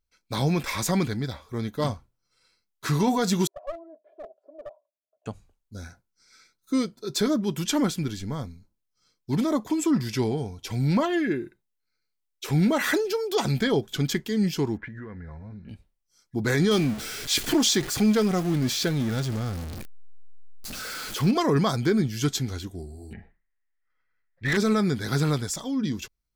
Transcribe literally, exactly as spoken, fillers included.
나오면 다 사면 됩니다. 그러니까 그거 가지고 싸울 필요 없습니다. 네. 그 제가 뭐 누차 말씀드리지만 우리나라 콘솔 유저 정말 정말 한 줌도 안 돼요. 전체 게임 유저로 비교하면. 음. 뭐 매년 십 퍼센트씩 성장을 하고 있는 시장이긴 하지만 정말 얼마 안 되는 유저층 가지고 네가 잘났네 내가 잘났네 싸울 이유